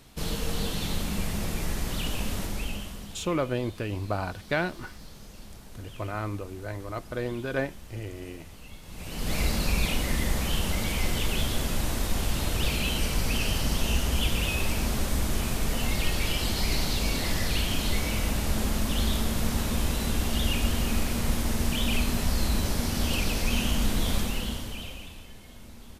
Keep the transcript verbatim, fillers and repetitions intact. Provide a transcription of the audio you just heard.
Solamente in barca, telefonando vi vengono a prendere e